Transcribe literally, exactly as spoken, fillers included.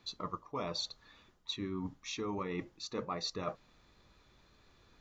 a request to show a step-by-step